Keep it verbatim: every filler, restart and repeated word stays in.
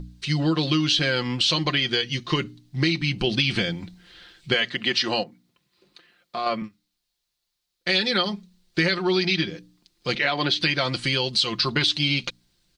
if you were to lose him, somebody that you could maybe believe in that could get you home. Um, and, you know, they haven't really needed it. Like, Allen has stayed on the field, so Trubisky,